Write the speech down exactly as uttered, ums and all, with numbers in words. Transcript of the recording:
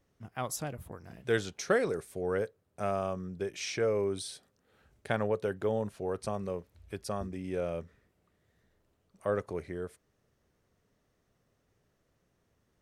outside of Fortnite. There's a trailer for it um, that shows kind of what they're going for. It's on the it's on the uh, article here.